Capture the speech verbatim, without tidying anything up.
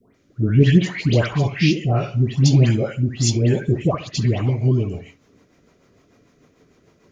Le viaduc qui la franchit à Lutingen-Lutingen est particulièrement renommé.